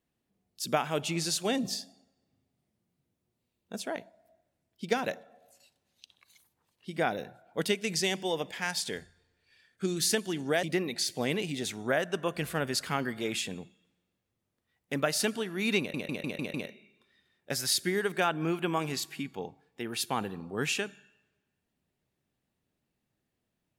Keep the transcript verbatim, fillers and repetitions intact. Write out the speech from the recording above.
It's about how Jesus wins. That's right. He got it. He got it. Or take the example of a pastor who simply read, he didn't explain it, he just read the book in front of his congregation. And by simply reading it, as the Spirit of God moved among his people, they responded in worship.